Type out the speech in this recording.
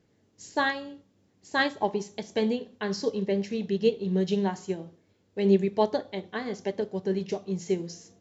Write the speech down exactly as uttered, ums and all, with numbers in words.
Sign, signs of its expanding unsold inventory began emerging last year, when it reported an unexpected quarterly drop in sales.